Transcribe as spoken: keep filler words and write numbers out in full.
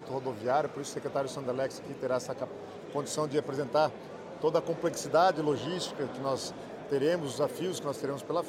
rodoviária, por isso o secretário Sandro Alex aqui terá essa condição de apresentar toda a complexidade logística que nós teremos, os desafios que nós teremos pela